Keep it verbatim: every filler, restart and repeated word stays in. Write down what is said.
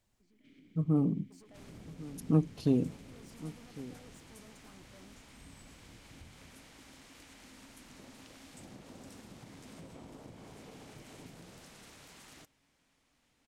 हम्म। Okay.